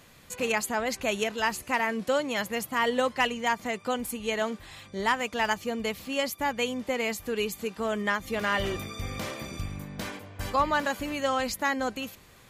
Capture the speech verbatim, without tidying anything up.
Es que ya sabes que ayer las carantoñas de esta localidad consiguieron la declaración de fiesta de interés turístico nacional. ¿Cómo han recibido esta noticia